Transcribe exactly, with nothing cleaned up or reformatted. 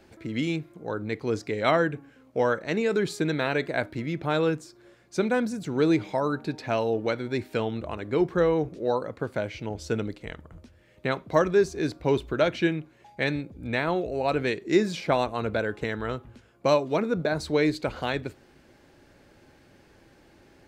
P V, or Nicolas Gaillard, or any other cinematic F P V pilots, sometimes it's really hard to tell whether they filmed on a GoPro or a professional cinema camera. Now, part of this is post-production, and now a lot of it is shot on a better camera, but one of the best ways to hide the